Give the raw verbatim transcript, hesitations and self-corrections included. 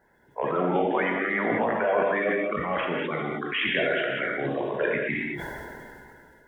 Az Európai Unióban, de azért hasonlóan sikeresen voltak a deficit